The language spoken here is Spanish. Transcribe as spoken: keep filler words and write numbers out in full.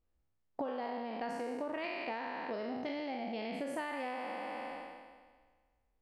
Con la alimentación correcta podemos tener la energía necesaria